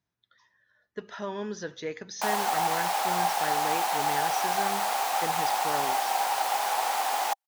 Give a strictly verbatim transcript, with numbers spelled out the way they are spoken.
The poems of Jacobsen are more influenced by late Romanticism than his prose.